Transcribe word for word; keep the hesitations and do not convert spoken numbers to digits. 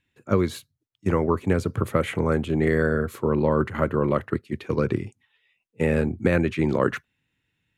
I was, you know, working as a professional engineer for a large hydroelectric utility and managing large